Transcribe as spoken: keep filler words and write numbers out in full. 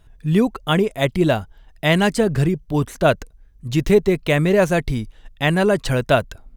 Luke आणि Attila ॲनाच्या घरी पोचतात, जिथे ते कॅमेऱ्यासाठी ॲनाला छळतात.